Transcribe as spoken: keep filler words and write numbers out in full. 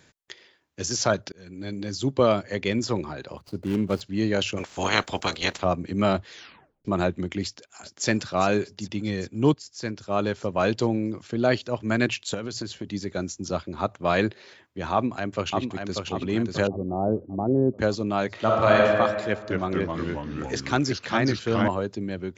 Es ist halt eine, eine super Ergänzung halt auch zu dem, was wir ja schon vorher propagiert haben, immer man halt möglichst zentral die Dinge nutzt, zentrale Verwaltung, vielleicht auch Managed Services für diese ganzen Sachen hat, weil wir haben einfach schlichtweg das Problem Personalmangel, Personalknappheit, Fachkräftemangel. Es kann sich keine Firma heute mehr wirklich